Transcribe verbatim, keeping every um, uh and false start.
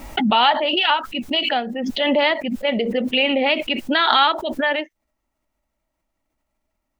बात है कि आप कितने कंसिस्टेंट है, कितने डिसिप्लिन है, कितना आप अपना रिस्क